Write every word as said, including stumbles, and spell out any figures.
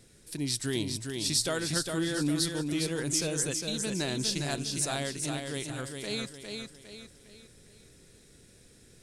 Tiffany's dream. She started her career in musical theater and says that even then she had a desire to integrate her faith